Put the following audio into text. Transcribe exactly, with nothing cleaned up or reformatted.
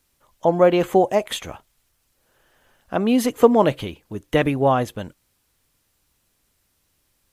on Radio four Extra. And Music for Monarchy with Debbie Wiseman.